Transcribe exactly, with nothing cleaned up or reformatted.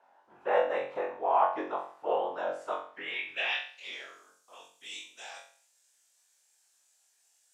then they can walk in the fullness of being that air, of being that